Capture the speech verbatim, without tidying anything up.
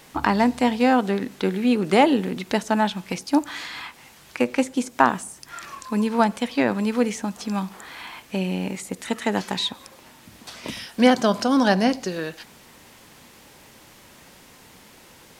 À l'intérieur de, de lui ou d'elle, du personnage en question, qu'est-ce qui se passe au niveau intérieur, au niveau des sentiments. Et c'est très, très attachant. Mais à t'entendre, Annette, euh,